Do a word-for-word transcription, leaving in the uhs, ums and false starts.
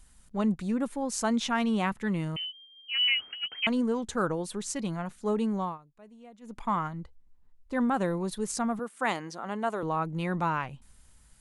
One beautiful, sunshiny afternoon, funny little turtles were sitting on a floating log by the edge of the pond. Their mother was with some of her friends on another log nearby.